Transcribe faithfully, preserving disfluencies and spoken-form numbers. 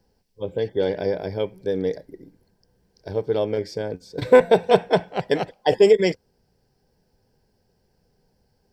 Well, thank you. I, I, I hope they make, I hope it all makes sense. It- I think it makes